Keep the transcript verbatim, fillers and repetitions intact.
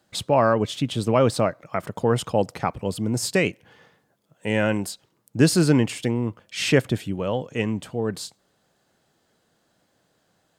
Spar, which teaches the widely sought after course called Capitalism in the State. And this is an interesting shift, if you will, in towards